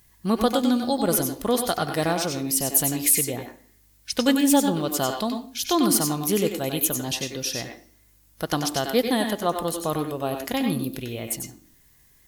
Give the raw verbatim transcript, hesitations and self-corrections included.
Мы подобным образом просто отгораживаемся от самих себя, чтобы не задумываться о том, что на самом деле творится в нашей душе, потому что ответ на этот вопрос порой бывает крайне неприятен.